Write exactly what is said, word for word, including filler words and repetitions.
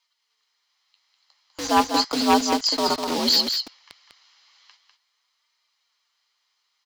Запуск двадцать сорок восемь.